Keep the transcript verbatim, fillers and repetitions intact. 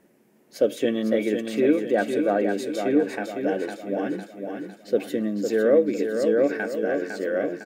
Substituting in negative two, the absolute value is two, half of that is one. Substituting in zero, we get zero, half of that is zero.